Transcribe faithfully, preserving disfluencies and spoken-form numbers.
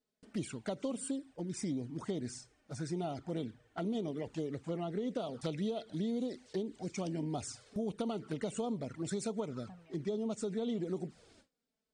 Piso, catorce homicidios, mujeres asesinadas por él, al menos de los que los fueron acreditados. Saldría libre en ocho años más. Hugo Bustamante, el caso Ámbar, no sé si se acuerda, en diez años más saldría libre. Lo